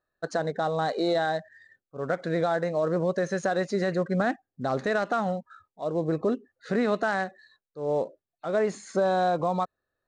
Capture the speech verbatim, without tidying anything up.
बच्चा निकालना, ए आई, product regarding, और भी बहुत ऐसे सारे चीज है जो कि मैं डालते रहता हूँ और वो बिल्कुल फ्री होता है। तो अगर इस गौ माता